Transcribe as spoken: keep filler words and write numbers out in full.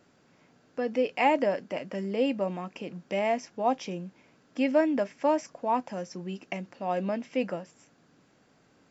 but they added that the labour market bears watching given the first quarter's weak employment figures.